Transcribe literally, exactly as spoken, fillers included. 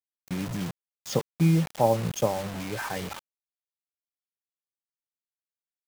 語言屬於漢藏語系